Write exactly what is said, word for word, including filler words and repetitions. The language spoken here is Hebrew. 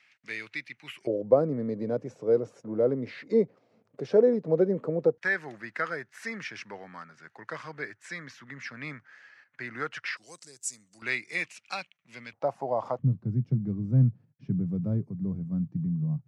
בהיותי טיפוס אורבני ממדינת ישראל הסלולה למשעי, קשה לי להתמודד עם כמות הטבע ובעיקר העצים שיש ברומן הזה. כל כך הרבה עצים מסוגים שונים, פעילויות שקשורות לעצים, בולי עץ, עט ומטאפורה אחת מרכזית של גרזן שבוודאי עוד לא הבנתי במלואה.